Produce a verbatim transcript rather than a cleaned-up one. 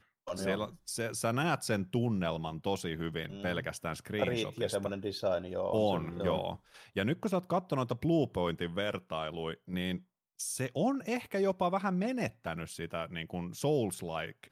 Siellä, se, sä näet sen tunnelman tosi hyvin mm. pelkästään screenshotista. Ja semmoinen design, joo. On, on joo. joo. Ja nyt kun sä oot katsonut noita Bluepointin vertailuja, niin se on ehkä jopa vähän menettänyt sitä niin kuin Souls-like